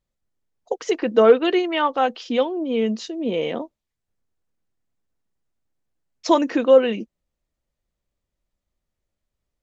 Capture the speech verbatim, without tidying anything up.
혹시 그 널그리며가 기억 니은 춤이에요? 저는 그거를